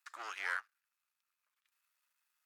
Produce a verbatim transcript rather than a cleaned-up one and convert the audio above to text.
school here.